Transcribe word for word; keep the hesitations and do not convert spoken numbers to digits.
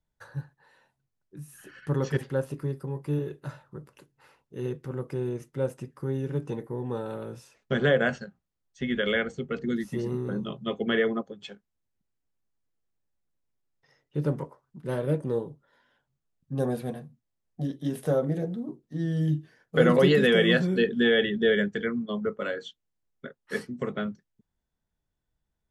S- Por lo que Sí, es plástico y como que, ah, hueputa. Eh, por lo que es plástico y retiene como más, pues la grasa. Sí, quitar la grasa del plástico es sí, difícil. Entonces no, no comería una ponchera. yo tampoco, la verdad no, no me suena. Y, y estaba mirando y Pero ahorita oye, que estamos, deberías, de- eh, deberí- deberían tener un nombre para eso. Es importante.